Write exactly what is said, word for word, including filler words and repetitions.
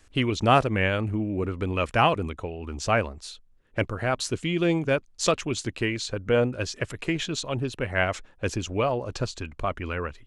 He was not a man who would have been left out in the cold in silence, and perhaps the feeling that such was the case had been as efficacious on his behalf as his well-attested popularity.